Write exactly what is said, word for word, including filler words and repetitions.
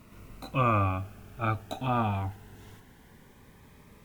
ቋ አቋ